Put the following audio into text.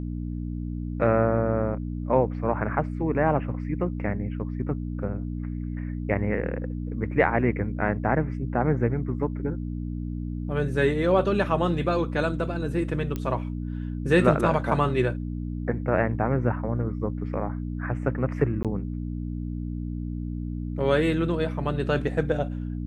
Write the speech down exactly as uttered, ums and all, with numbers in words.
اه آه، بصراحة انا حاسه لاقي على شخصيتك، يعني شخصيتك آه، يعني آه، بتليق عليك. انت انت عارف انت عامل زي مين بالظبط كده؟ عامل زي ايه؟ اوعى تقول لي حماني بقى والكلام ده بقى، انا زهقت منه بصراحه. زهقت لا من لا، صاحبك انت حماني ده. انت يعني انت عامل زي حماني بالظبط بصراحة، حاسك نفس اللون. هو ايه لونه ايه حماني؟ طيب بيحب